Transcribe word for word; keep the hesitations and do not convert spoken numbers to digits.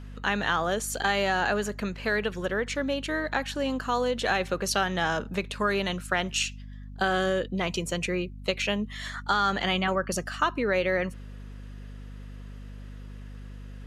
I'm Alice. I uh, I was a comparative literature major, actually, in college. I focused on uh, Victorian and French uh, nineteenth century fiction, um, and I now work as a copywriter. And